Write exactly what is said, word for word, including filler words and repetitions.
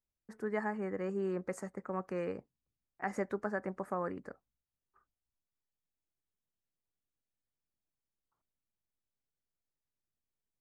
estudias ajedrez y empezaste como que a hacer tu pasatiempo favorito?